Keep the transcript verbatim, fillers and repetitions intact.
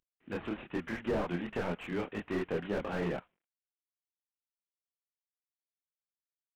La Société bulgare de littérature était établie à Braila.